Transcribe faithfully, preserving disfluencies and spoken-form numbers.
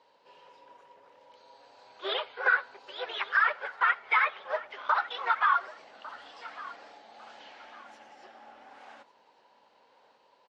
This must be the artifact Daddy was talking about.